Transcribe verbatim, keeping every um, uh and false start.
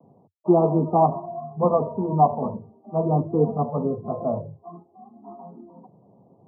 Kiállít a boros szülnapon. Legyen szép napod és a te!